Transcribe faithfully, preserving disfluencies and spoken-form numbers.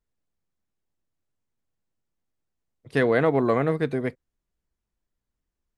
Qué bueno, por lo menos que te